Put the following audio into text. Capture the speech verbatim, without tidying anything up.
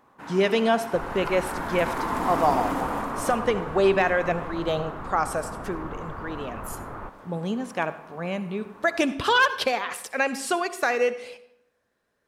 giving us the biggest gift of all, something way better than reading processed food ingredients. Melina's got a brand new frickin' podcast, and I'm so excited.